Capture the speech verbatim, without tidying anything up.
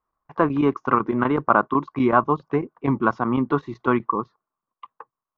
Esta guía extraordinaria para tours guiados de emplazamientos históricos.